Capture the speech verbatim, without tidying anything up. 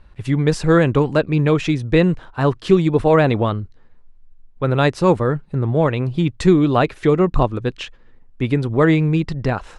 If you miss her and don't let me know she's been, I'll kill you before anyone." When the night's over, in the morning, he too, like Fyodor Pavlovitch, begins worrying me to death.